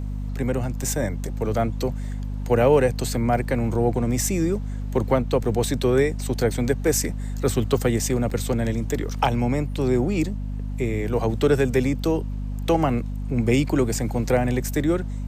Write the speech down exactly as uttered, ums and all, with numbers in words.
primeros antecedentes. Por lo tanto, por ahora esto se enmarca en un robo con homicidio, por cuanto a propósito de sustracción de especies resultó fallecida una persona en el interior. Al momento de huir, eh, los autores del delito toman un vehículo que se encontraba en el exterior